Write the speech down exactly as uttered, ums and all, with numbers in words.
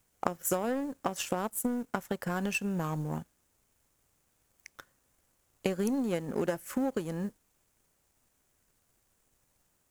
auf Säulen aus schwarzem afrikanischem Marmor. Erinien oder Furien